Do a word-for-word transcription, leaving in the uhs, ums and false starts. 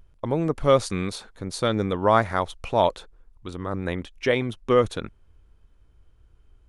Among the persons concerned in the Rye House plot was a man named James Burton.